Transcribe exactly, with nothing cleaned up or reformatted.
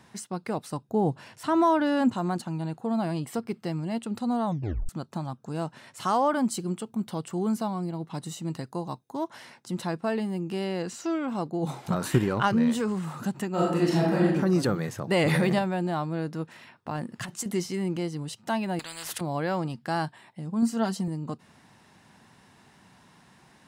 수밖에 없었고 삼월은 다만 작년에 코로나 영향이 있었기 때문에 좀 턴어라운드 나타났고요. 사월은 지금 조금 더 좋은 상황이라고 봐주시면 될 것 같고 지금 잘 팔리는 게 술하고 아, 술이요? 안주 네. 같은 것들이 잘 팔리는 편의점에서 네, 네. 왜냐하면은 아무래도 같이 드시는 게 뭐 식당이나 이런 데서 좀 어려우니까 혼술하시는 것